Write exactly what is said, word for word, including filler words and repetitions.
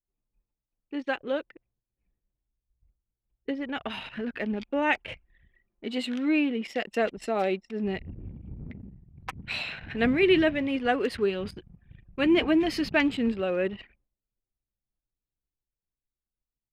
Does that look? Does it not? Oh, look, and the black, it just really sets out the sides, doesn't it? And I'm really loving these Lotus wheels. When the, when the suspension's lowered,